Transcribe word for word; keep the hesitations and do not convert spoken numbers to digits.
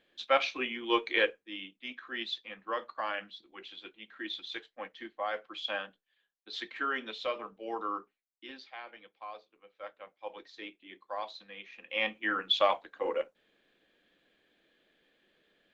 Especially you look at the decrease in drug crimes, which is a decrease of six point two five percent. The securing the southern border is having a positive effect on public safety across the nation and here in South Dakota.